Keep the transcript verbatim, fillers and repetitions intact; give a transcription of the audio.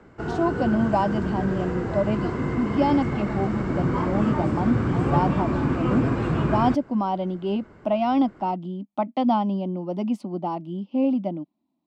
ಅಶೋಕನು ರಾಜಧಾನಿಯನ್ನು ತೊರೆದು ಉದ್ಯಾನಕ್ಕೆ ಹೋಗುವುದನ್ನು ನೋಡಿದ ಮಂತ್ರಿ ರಾಧಾಪುತ್ರರು ರಾಜಕುಮಾರನಿಗೆ ಪ್ರಯಾಣಕ್ಕಾಗಿ ಪಟ್ಟದಾನೆಯನ್ನು ಒದಗಿಸುವುದಾಗಿ ಹೇಳಿದನು.